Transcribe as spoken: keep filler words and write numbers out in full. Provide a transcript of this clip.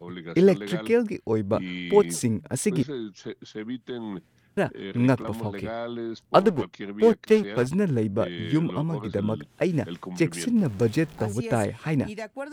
Obligación legal ꯏꯂꯦꯛꯇ꯭ꯔꯤꯀꯦꯜꯒꯤ ꯑꯣꯏꯕ y ꯄꯣꯠꯁꯤꯡ ꯑꯁꯤꯒꯤ pues se, se- se eviten ꯈꯔ eh, ꯉꯛꯄ reclamos ꯐꯥꯎꯈꯤ꯫ legales por ꯑꯗꯨꯕꯨ cualquier vía que ꯄꯣꯠ-ꯆꯩ sea, ꯐꯖꯅ ꯂꯩꯕ eh, ꯌꯨꯝ lo mejor es ꯑꯃꯒꯤꯗꯃꯛ el, ꯑꯩꯅ el cumplimiento. ꯆꯦꯛꯁꯤꯟꯅ ꯕꯖꯦꯠ ꯇꯧꯕ Así es. ꯇꯥꯏ ꯍꯥꯏꯅ Y de acuerdo